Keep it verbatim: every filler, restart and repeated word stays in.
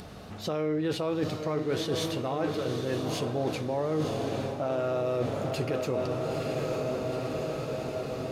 So yes, I need to progress this tonight and then some more tomorrow uh, to get to a